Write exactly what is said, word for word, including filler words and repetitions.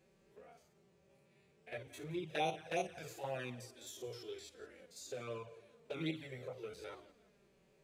And to me, that, that defines the social experience. So let me give you a couple of examples.